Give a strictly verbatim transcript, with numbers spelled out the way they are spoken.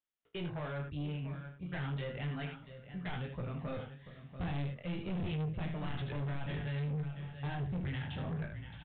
in horror being grounded and like grounded, quote unquote, but it, it being psychological rather than uh, supernatural.